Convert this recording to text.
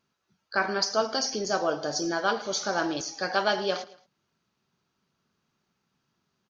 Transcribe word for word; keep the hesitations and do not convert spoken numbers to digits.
Carnestoltes quinze voltes i Nadal fos cada mes, que cada dia fos...